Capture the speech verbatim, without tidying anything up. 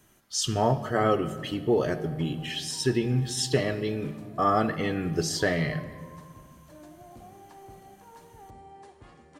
Small crowd of people at the beach, sitting, standing on in the sand.